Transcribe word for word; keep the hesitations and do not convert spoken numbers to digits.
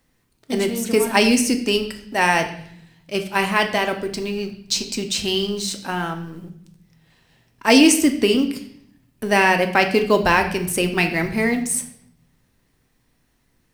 And it's because I used to think that if I had that opportunity to change, um, I used to think that if I could go back and save my grandparents,